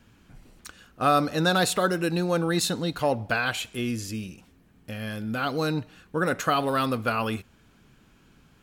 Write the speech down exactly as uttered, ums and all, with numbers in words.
Um, and then I started a new one recently called Bash A Z. And that one, we're going to travel around the valley.